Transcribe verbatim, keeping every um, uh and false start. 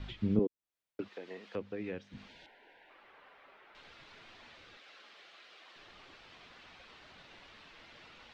Şimdi o hani kafayı yersin.